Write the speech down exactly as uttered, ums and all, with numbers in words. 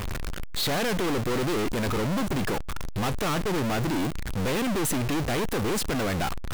Share ஆட்டோல போறது எனக்கு ரொம்ப பிடிக்கும். மத்த ஆட்டோகள் மாதிரி பேரம் பேசிக்கிட்டு டயத்தை வேஸ்ட் பண்ண வேண்டாம்.